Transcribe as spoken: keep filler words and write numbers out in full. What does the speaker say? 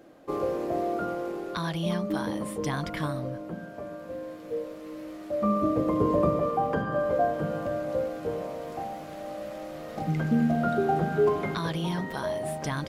audio buzz dot com. audio buzz dot